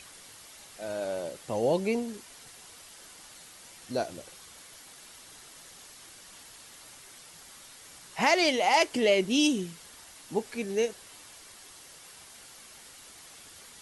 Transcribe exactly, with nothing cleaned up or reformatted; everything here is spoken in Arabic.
آه، طواجن. لا لا. هل الأكلة دي ممكن ن...